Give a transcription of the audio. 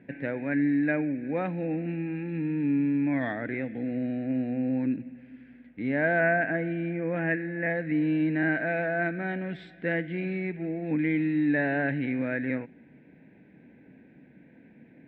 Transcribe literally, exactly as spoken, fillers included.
تولوا وهم معرضون يا أيها الذين آمنوا استجيبوا لله وللرسول